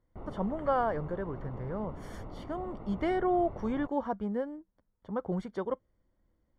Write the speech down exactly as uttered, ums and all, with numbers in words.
전문가 연결해 볼 텐데요. 지금 이대로 구일구 합의는 정말 공식적으로